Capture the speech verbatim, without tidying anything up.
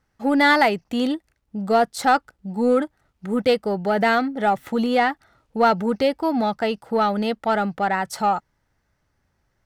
हुनालाई तिल, गच्छक, गुँड, भुटेको बदाम र फुलिया वा भुटेको मकै खुवाउने परम्परा छ।